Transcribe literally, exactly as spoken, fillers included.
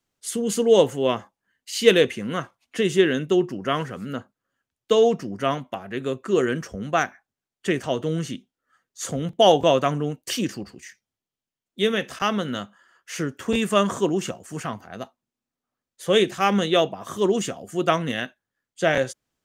苏斯洛夫啊、谢列平啊，这些人都主张什么呢？都主张把这个个人崇拜这套东西从报告当中剔除出去，因为他们呢是推翻赫鲁晓夫上台的，所以他们要把赫鲁晓夫当年在